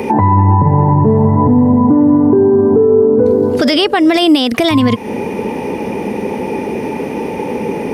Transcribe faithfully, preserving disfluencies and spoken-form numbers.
புதுகை பண்பலை நேயர்கள் அனைவருக்கும்